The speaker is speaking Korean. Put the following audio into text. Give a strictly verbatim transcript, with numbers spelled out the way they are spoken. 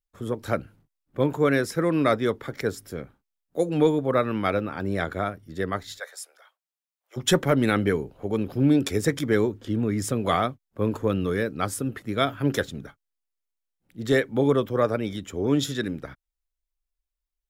후속탄. 벙커원의 새로운 라디오 팟캐스트 꼭 먹어보라는 말은 아니야가 이제 막 시작했습니다. 육체파 미남 배우 혹은 국민 개새끼 배우 김의성과 벙커원 노예 낯선 피디가 함께하십니다. 이제 먹으러 돌아다니기 좋은 시절입니다.